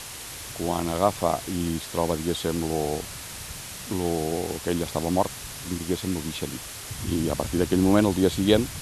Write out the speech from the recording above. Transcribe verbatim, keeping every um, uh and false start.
Quan agafa i es troba, diguéssim, lo, lo, que ell estava mort, diguéssim, lo deixa allí. I a partir d'aquell moment, el dia següent,